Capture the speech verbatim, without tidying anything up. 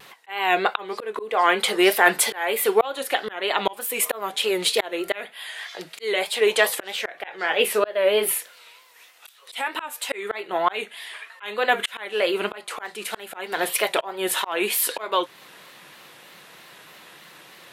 Um, and we're going to go down to the event today, so we're all just getting ready. I'm obviously still not changed yet either. I'm literally just finished getting ready, so it is ten past two right now. I'm going to try to leave in about twenty to twenty-five minutes to get to Anya's house, or well,